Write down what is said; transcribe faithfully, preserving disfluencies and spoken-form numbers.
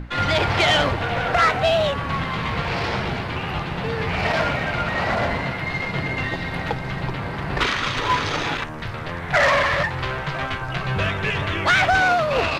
Let's go! Rocky! Wahoo!